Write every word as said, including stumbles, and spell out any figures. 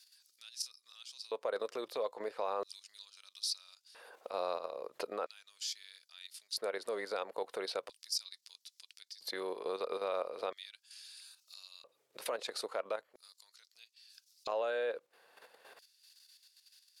Našlo sa do pár jednotlivcov ako Michal Hanz, už Miloš Rado sa uh, na najnovšie aj funkcionári z Nových Zámkov, ktorí sa podpísali pod, pod petíciu za, za, za mier. Uh, František Sucharda uh, konkrétne. Ale